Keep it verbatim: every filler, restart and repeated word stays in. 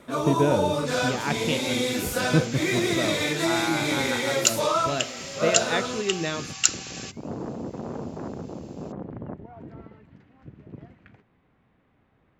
He does. Yeah, I can't unsee it. So, I, I, I love it. But they actually announced...